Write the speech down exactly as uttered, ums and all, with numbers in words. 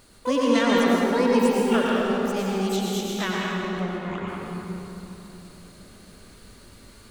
Lady Mallows was grievously hurt by the examination she found in the ground.